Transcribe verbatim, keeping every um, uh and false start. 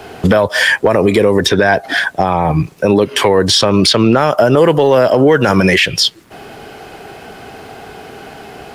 Bell. Why don't we get over to that um, and look towards some some no- uh, notable uh, award nominations?